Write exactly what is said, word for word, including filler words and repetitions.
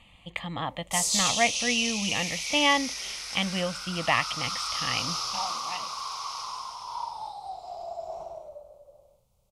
come up. If that's not right for you, we understand, and we'll see you back next time.